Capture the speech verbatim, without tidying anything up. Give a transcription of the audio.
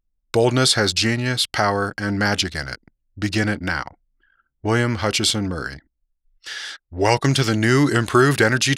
Boldness has genius, power, and magic in it. Begin it now. William Hutchison Murray. Welcome to the new, improved Energy